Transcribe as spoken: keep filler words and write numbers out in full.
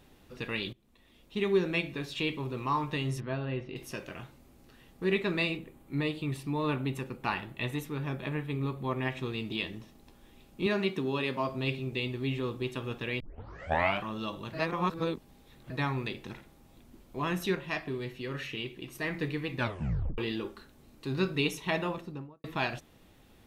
terrain. Here we'll make the shape of the mountains, valleys, et cetera. We recommend making smaller bits at a time, as this will help everything look more natural in the end. You don't need to worry about making the individual bits of the terrain or lower, that will go down later. Once you're happy with your shape, it's time to give it the look. To do this, head over to the modifiers